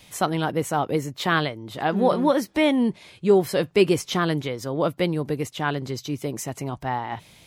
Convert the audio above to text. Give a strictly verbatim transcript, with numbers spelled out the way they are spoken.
something like this up is a challenge. Uh, mm. What what has been your sort of biggest challenges, or what have been your biggest challenges, do you think, setting up AIR?